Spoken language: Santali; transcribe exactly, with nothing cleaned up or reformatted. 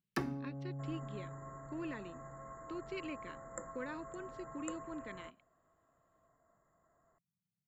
ᱟᱪᱪᱷᱟ ᱴᱷᱤᱠ ᱜᱮᱭᱟ, ᱠᱩᱞ ᱟᱹᱞᱤᱧ᱾ ᱛᱚ ᱪᱮᱫ ᱞᱮᱠᱟ, ᱠᱚᱲᱟ ᱦᱚᱯᱚᱱ ᱥᱮ ᱠᱩᱲᱤ ᱦᱚᱯᱚᱱ ᱠᱟᱱᱟᱭ?